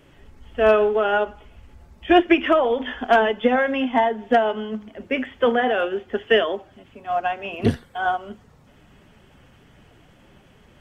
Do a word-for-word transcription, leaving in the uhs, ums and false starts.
So, uh, truth be told, uh, Jeremy has um, big stilettos to fill, if you know what I mean. um,